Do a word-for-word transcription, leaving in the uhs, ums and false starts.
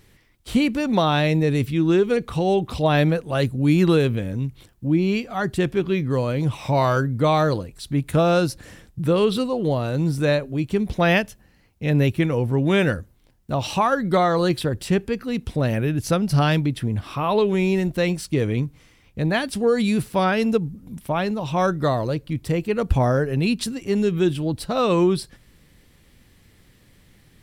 Keep in mind that if you live in a cold climate like we live in, we are typically growing hard garlics because those are the ones that we can plant and they can overwinter. Now, hard garlics are typically planted sometime between Halloween and Thanksgiving, and that's where you find the find the hard garlic. You take it apart, and each of the individual toes